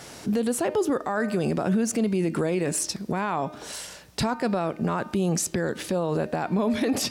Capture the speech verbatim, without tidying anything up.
The disciples were arguing about who's going to be the greatest. Wow. Talk about not being Spirit-filled at that moment.